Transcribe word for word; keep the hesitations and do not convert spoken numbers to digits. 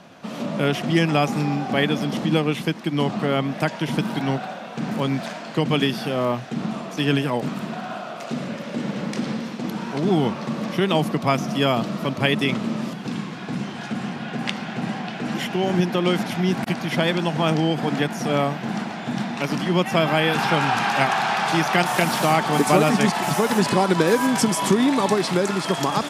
äh, spielen lassen. Beide sind spielerisch fit genug, ähm, taktisch fit genug und körperlich äh, sicherlich auch. Oh, schön aufgepasst hier von Peiting. Sturm, hinterläuft Schmid, kriegt die Scheibe nochmal hoch und jetzt, äh, also die Überzahlreihe ist schon, ja, die ist ganz, ganz stark und Ballasek. Ich, ich wollte mich gerade melden zum Stream, aber ich melde mich nochmal ab.